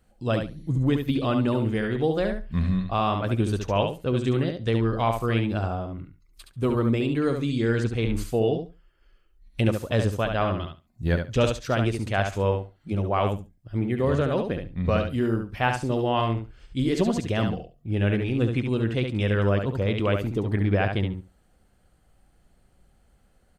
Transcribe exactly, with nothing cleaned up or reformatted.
like with the unknown variable there. Mm-hmm. Um, I think it was the twelve that was doing it. They were offering um, the remainder of the year as a paid in full in a, as a flat down amount. Yeah, just to try and get some cash flow. You know, while I mean your doors aren't open, mm-hmm. but you're passing along. It's almost a gamble. You know what I mean? Like people that are taking it are like, okay, do I think that we're going to be back in